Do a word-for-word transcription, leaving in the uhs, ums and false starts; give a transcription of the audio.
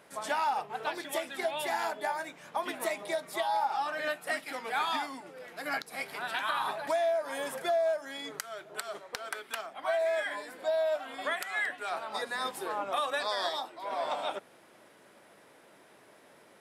Job. I'm gonna take your job, Donnie. I'm gonna take your job. Oh, they're gonna take your job. They're gonna take your job. Where is Barry? I'm right here. Where is Barry? Right here. The announcer. Oh, that's.